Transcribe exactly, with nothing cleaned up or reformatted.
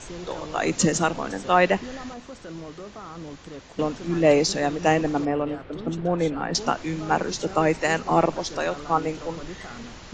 tuota, itseisarvoinen taide. On yleisö ja mitä enemmän meillä on niin moninaista ymmärrystä taiteen arvosta, jotka on niin kuin